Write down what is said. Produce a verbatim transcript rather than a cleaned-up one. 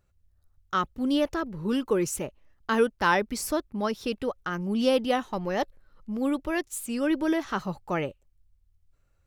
আপুনি এটা ভুল কৰিছে আৰু তাৰ পিছত মই সেইটো আঙুলিয়াই দিয়াৰ সময়ত মোৰ ওপৰত চিঞৰিবলৈ সাহস কৰে।